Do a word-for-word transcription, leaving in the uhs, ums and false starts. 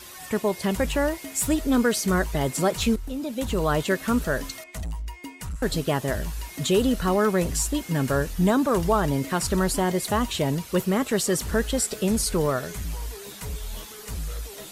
Comfortable temperature, Sleep Number smart beds let you individualize your comfort. Together, J D Power ranks Sleep Number number one in customer satisfaction with mattresses purchased in-store.